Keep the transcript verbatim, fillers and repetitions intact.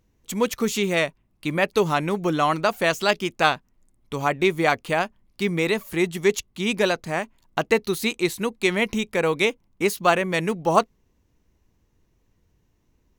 ਸੱਚਮੁੱਚ ਖੁਸ਼ੀ ਹੈ ਕਿ ਮੈਂ ਤੁਹਾਨੂੰ ਬੁਲਾਉਣ ਦਾ ਫੈਸਲਾ ਕੀਤਾ। ਤੁਹਾਡੀ ਵਿਆਖਿਆ ਕਿ ਮੇਰੇ ਫਰਿੱਜ ਵਿੱਚ ਕੀ ਗਲਤ ਹੈ ਅਤੇ ਤੁਸੀਂ ਇਸ ਨੂੰ ਕਿਵੇਂ ਠੀਕ ਕਰੋਗੇ, ਇਸ ਬਾਰੇ ਮੈਨੂੰ ਬਹੁਤ